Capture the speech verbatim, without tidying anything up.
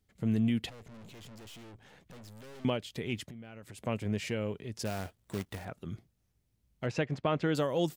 from the new telecommunications issue. Thanks very much to H P Matter for sponsoring the show. It's uh, great to have them. Our second sponsor is our old